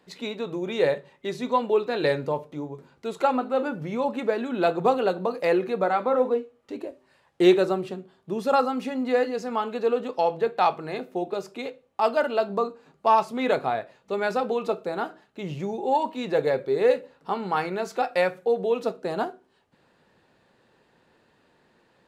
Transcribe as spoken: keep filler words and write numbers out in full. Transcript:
इसकी जो दूरी है इसी को हम बोलते हैं लेंथ ऑफ ट्यूब। तो इसका मतलब है वी ओ की वैल्यू लगभग लगभग एल के बराबर हो गई, ठीक है, एक अजम्पशन। दूसरा अजम्पशन जो है, जैसे मान के चलो जो ऑब्जेक्ट आपने फोकस के अगर लगभग पास में ही रखा है तो हम ऐसा बोल सकते हैं ना कि यूओ की जगह पे हम माइनस का एफ ओ बोल सकते हैं ना।